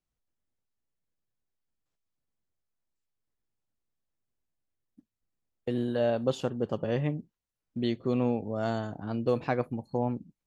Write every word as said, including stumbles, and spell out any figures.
البشر بطبعهم بيكونوا آه، عندهم حاجة في مخهم